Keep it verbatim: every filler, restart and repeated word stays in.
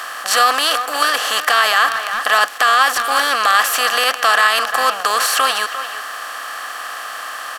जमी उल हिकाया र ताज उल मासिरले तराइनको दोस्रो युद्ध